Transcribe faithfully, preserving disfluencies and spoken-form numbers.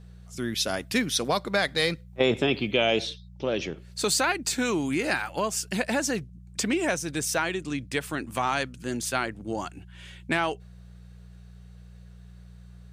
through side two. So welcome back, Dane. Hey, thank you, guys. Pleasure. So side two, yeah, well, has a to me has a decidedly different vibe than side one. Now,